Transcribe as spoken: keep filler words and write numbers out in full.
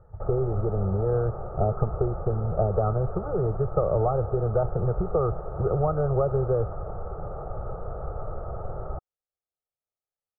Cade is getting near uh, completion uh, down there. So really, just a, a lot of good investment. You know, people are wondering whether the